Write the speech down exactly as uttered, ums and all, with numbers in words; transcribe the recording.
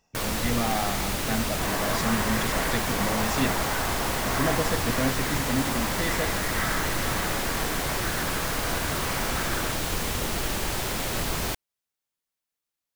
Lleva tanta preparación en muchos aspectos, como decía. Una cosa es prepararse físicamente con pesas.